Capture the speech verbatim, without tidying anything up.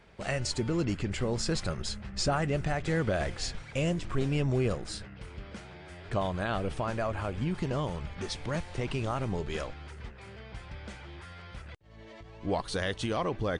and stability control systems, side impact airbags, and premium wheels. Call now to find out how you can own this breathtaking automobile. Waxahachie Autoplex